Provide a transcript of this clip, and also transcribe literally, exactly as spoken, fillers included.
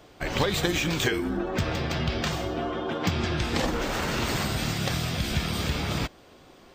PlayStation two.